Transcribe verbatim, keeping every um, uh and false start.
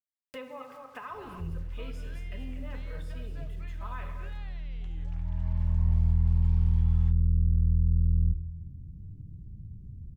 They walk thousands of paces and never seem to tire.